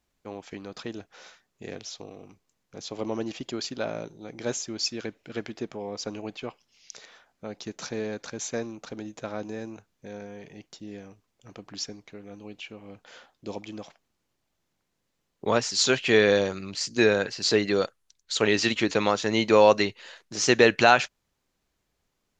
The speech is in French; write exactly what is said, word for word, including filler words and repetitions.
et on fait une autre île. Et elles sont, elles sont vraiment magnifiques. Et aussi, la, la Grèce, c'est aussi ré- réputé pour sa nourriture, euh, qui est très, très saine, très méditerranéenne, euh, et qui est euh, un peu plus saine que la nourriture euh, d'Europe du Nord. Ouais, c'est sûr que euh, aussi de, c'est ça, il doit, sur les îles que tu as mentionnées, il doit y avoir des, de assez belles plages